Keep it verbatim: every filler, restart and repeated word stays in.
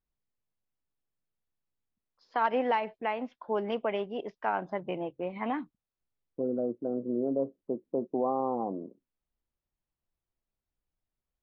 सारी life lines खोलनी पड़ेगी इसका आंसर देने के लिए, है ना? कोई लाइफ लाइन नहीं है, बस टिक टिक वन।